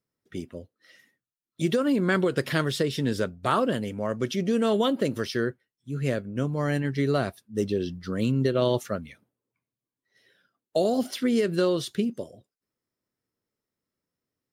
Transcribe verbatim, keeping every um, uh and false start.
people. You don't even remember what the conversation is about anymore, but you do know one thing for sure. You have no more energy left. They just drained it all from you. All three of those people